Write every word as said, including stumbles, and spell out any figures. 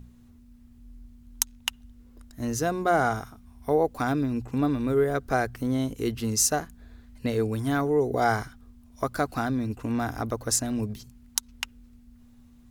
Nzɛmba a ɔwɔ Kwame Nkrumah Memorial Park nye edwinsa na ewunya ahorow a ɔka Kwame Nkrumah abakɔsɛm mu bi.